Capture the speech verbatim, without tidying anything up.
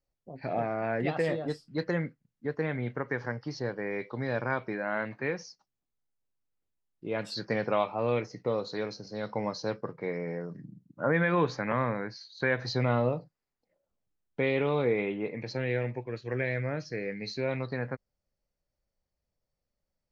Ok. Ah, ¿Qué yo tenía, yo, hacías? yo tenía, yo tenía mi propia franquicia de comida rápida antes, y antes yo tenía trabajadores y todo, eso yo les enseño cómo hacer porque a mí me gusta, ¿no? Es- soy aficionado, pero eh, empezaron a llegar un poco los problemas. Eh, mi ciudad no tiene